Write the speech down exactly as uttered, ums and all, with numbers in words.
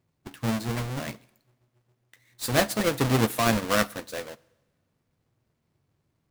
between zero and ninety. So that's how you have to do the final reference. I have a